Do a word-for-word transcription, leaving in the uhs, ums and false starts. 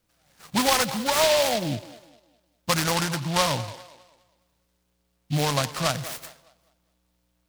We want to grow, but in order to grow more like Christ,